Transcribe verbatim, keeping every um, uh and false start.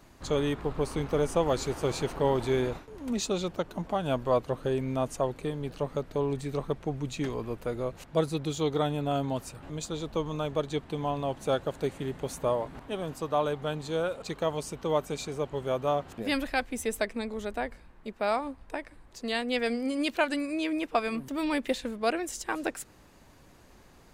Zaczęli po prostu interesować się, co się wkoło dzieje. Myślę, że ta kampania była trochę inna całkiem i trochę to ludzi trochę pobudziło do tego. Bardzo dużo grania na emocjach. Myślę, że to była najbardziej optymalna opcja, jaka w tej chwili powstała. Nie wiem, co dalej będzie. Ciekawa sytuacja się zapowiada. Wiem, że chyba PiS jest tak na górze, tak? I P O, tak? Czy nie? Nie wiem, nie, nieprawda, nie, nie powiem. To były moje pierwsze wybory, więc chciałam tak